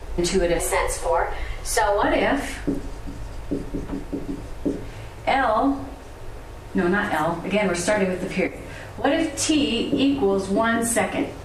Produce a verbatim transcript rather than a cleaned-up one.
intuitive sense for. So what if L, no not L, again we're starting with the period. What if T equals one second?